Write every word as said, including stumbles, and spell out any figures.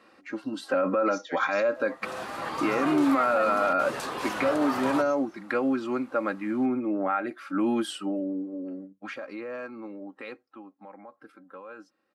تشوف مستقبلك وحياتك، يا اما تتجوز هنا وتتجوز وانت مديون وعليك فلوس وشقيان وتعبت واتمرمطت في الجواز،